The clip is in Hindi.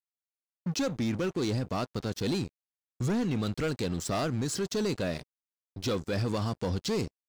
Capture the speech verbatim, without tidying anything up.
जब बीरबल को यह बात पता चली, वह निमंत्रण के अनुसार मिस्र चले गए। जब वह वहां पहुंचे